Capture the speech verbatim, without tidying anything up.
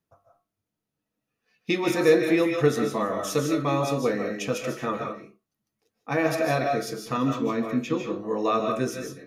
He was at Enfield Prison Farm, seventy miles away in Chester County. I asked Atticus if Tom's wife and children were allowed to visit him.